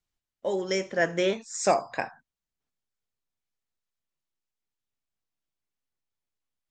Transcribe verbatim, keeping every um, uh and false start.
Ou letra D, soca?